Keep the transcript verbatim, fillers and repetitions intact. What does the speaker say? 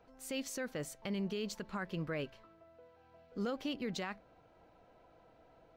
safe surface and engage the parking brake. Locate your jack